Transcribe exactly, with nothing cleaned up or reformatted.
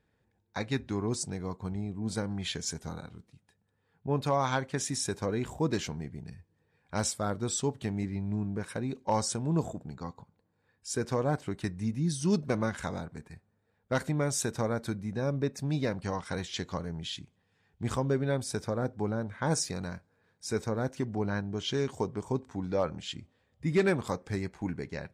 اگه درست نگاه کنی روزم میشه ستاره رو دید. منتها هر کسی ستاره خودشو میبینه. از فردا صبح که میری نون بخری آسمون رو خوب نگاه کن. ستارت رو که دیدی زود به من خبر بده. وقتی من ستارت رو دیدم بهت میگم که آخرش چه کاره میشی. میخوام ببینم ستارت بلند هست یا نه. ستارت که بلند باشه خود به خود پولدار میشی. دیگه نمیخواد پی پول بگردی.